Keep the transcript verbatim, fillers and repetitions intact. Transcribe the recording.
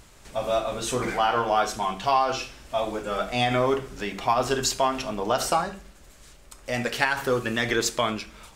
of a, of a sort of lateralized montage uh, with an anode, the positive sponge on the left side, and the cathode, the negative sponge,